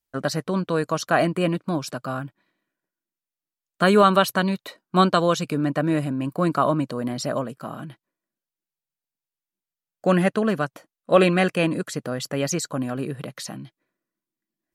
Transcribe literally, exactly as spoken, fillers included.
se tuntui, koska en tiennyt muustakaan. Tajuan vasta nyt, monta vuosikymmentä myöhemmin, kuinka omituinen se olikaan. Kun he tulivat, olin melkein yksitoista ja siskoni oli yhdeksän.